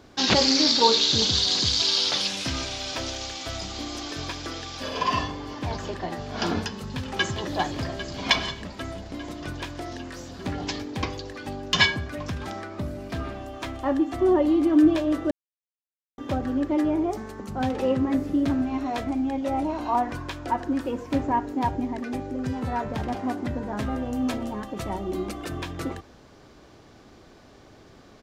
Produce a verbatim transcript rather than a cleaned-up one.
करेंगे गोश्त की, ऐसे करें, इसको फ्राई करें। अब इसको ये जो हमने एक पुदीने का लिया है और एक मंची हमने हरा धनिया लिया है और अपने टेस्ट के हिसाब से आपने हरी मिर्च लेनी है। अगर आप ज़्यादा खाते हैं तो ज़्यादा लेनी, मैंने यहाँ पे चार ली है।